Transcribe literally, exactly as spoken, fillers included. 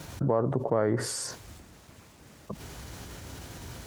برضو كويس.